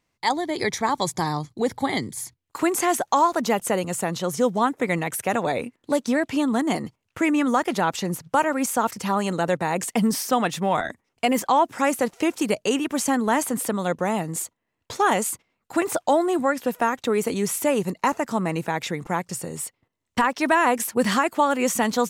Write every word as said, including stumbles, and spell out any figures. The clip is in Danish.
Elevate your travel style with Quince. Quince has all the jet-setting essentials you'll want for your next getaway, like European linen, premium luggage options, buttery soft Italian leather bags, and so much more. And is all priced at fifty to eighty percent less than similar brands. Plus, Quince only works with factories that use safe and ethical manufacturing practices. Pack your bags with high-quality essentials